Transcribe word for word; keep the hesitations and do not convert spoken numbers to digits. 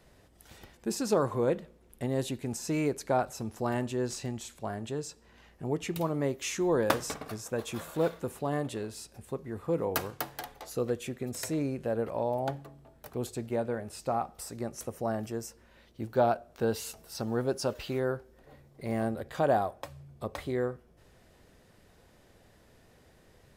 This is our hood, and as you can see, it's got some flanges, hinged flanges. And what you want to make sure is, is that you flip the flanges and flip your hood over so that you can see that it all goes together and stops against the flanges. You've got this, some rivets up here and a cutout up here.